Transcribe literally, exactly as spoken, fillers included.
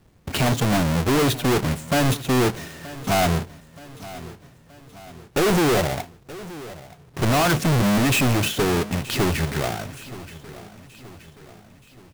counsel my boys through it, my friends through it. Um, overall, pornography diminishes your soul and kills your drive.